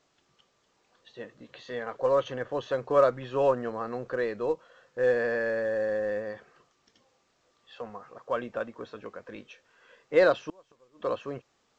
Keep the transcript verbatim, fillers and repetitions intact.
di che se qualora ce ne fosse ancora bisogno, ma non credo, eh, insomma, la qualità di questa giocatrice e la sua, soprattutto la sua